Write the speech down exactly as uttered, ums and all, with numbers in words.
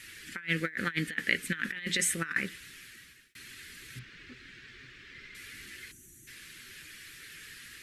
find where it lines up. It's not going to just slide.